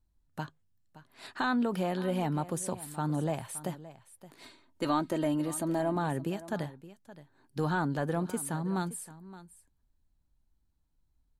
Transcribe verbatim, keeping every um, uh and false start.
Han låg hellre hemma på soffan och läste. Det var inte längre som när de arbetade. Då handlade de tillsammans.